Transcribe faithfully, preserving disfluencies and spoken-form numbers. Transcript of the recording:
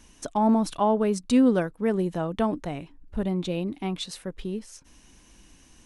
Almost always do lurk really though, don't they? Put in Jane, anxious for peace.